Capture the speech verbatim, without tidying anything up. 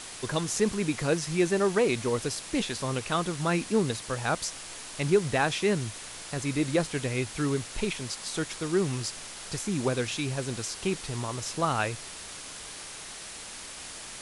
will come simply because he is in a rage or suspicious on account of my illness, perhaps, and he'll dash in, as he did yesterday, through impatience to search the rooms, to see whether she hasn't escaped him on the sly.